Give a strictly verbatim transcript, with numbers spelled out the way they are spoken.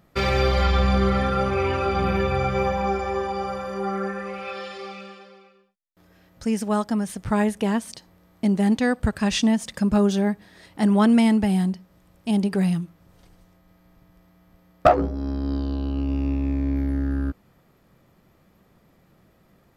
Please welcome a surprise guest, inventor, percussionist, composer, and one-man band, Andy Graham.